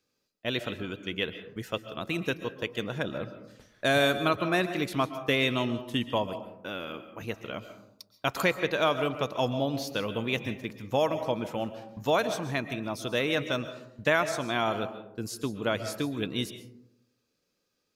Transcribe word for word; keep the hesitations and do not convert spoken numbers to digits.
Eller ifall huvudet ligger vid fötterna. Det är inte ett gott tecken det heller. Eh, men att de märker liksom att det är någon typ av, eh, vad heter det? Att skeppet är överrumplat av monster och de vet inte riktigt var de kommer ifrån. Vad är det som hänt innan? Så det är egentligen det som är den stora historien i